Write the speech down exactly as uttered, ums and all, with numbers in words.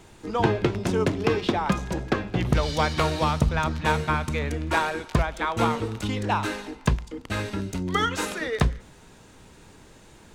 No interpolation. The flow and no one clap like a Kendall crash. I want killer. Mercy.